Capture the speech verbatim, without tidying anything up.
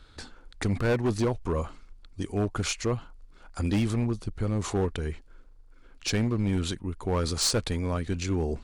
Compared with the opera, the orchestra, and even with the pianoforte, chamber music requires a setting like a jewel.